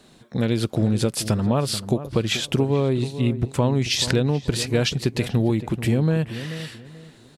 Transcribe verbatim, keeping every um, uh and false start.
нали, за колонизацията на Марс, колко пари ще струва и, и буквално изчислено при сегашните технологии, които имаме,